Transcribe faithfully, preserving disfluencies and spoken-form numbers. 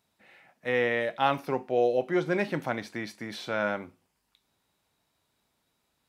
ε, άνθρωπο ο οποίος δεν έχει εμφανιστεί στις, ε,